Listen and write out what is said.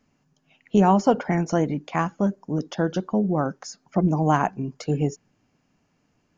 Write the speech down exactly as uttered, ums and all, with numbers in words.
He also translated Catholic liturgical works from the Latin to his.